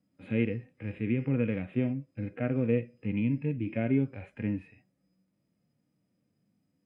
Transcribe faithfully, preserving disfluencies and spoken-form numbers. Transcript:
Buenos Aires, recibió por delegación el cargo de teniente vicario castrense.